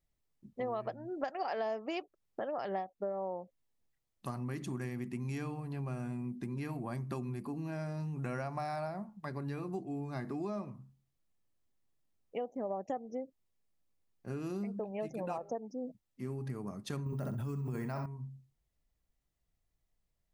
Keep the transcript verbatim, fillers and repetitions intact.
Nhưng mà vẫn Ôi, vẫn gọi là vi ai pi, vẫn gọi là pro. toàn mấy chủ đề về tình yêu, nhưng mà tình yêu của anh Tùng thì cũng ờ, drama lắm. Mày còn nhớ vụ Hải Tú không? Yêu Thiều Bảo Trâm chứ. Ừ, Anh Tùng yêu thì cái Thiều đợt Bảo Trâm chứ. yêu Thiều Bảo Trâm tận hơn mười năm,